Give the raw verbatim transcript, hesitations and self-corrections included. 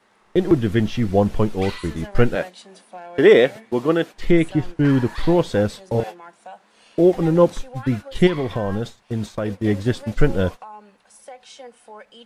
into a DaVinci one point oh three D printer. Today we're going to take you through the process of opening up the cable harness inside the existing printer